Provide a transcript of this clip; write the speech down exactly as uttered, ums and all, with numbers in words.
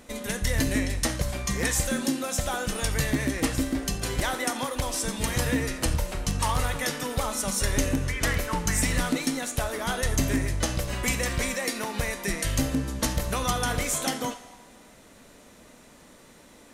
Entretiene, este mundo está al revés, ya de amor no se muere. Ahora que tú vas a hacer, si la niña está al garete, pide, pide y no mete, no da la lista con